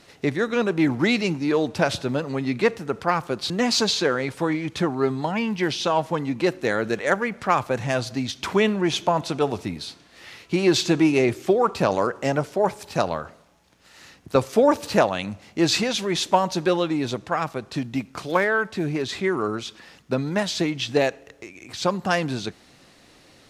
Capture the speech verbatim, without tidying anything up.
If you're going to be reading the Old Testament, when you get to the prophets, it's necessary for you to remind yourself when you get there that every prophet has these twin responsibilities. He is to be a foreteller and a forthteller. The forthtelling is his responsibility as a prophet to declare to his hearers the message that sometimes is a